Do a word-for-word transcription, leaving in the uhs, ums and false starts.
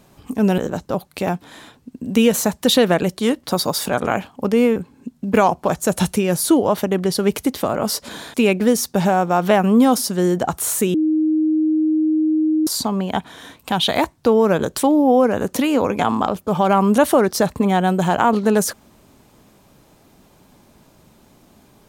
under livet. Och eh, det sätter sig väldigt djupt hos oss föräldrar. Och det är bra på ett sätt att det är så, för det blir så viktigt för oss. Stegvis behöva vänja oss vid att se som är kanske ett år eller två år eller tre år gammalt och har andra förutsättningar än det här alldeles